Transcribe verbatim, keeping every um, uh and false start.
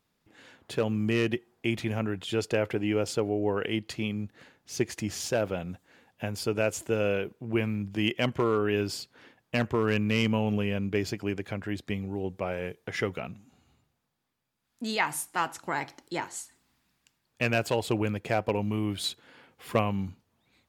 till mid eighteen hundreds, just after the U S Civil War, eighteen sixty-seven. And so that's the when the emperor is emperor in name only, and basically the country's being ruled by a shogun. Yes, that's correct. Yes. And that's also when the capital moves from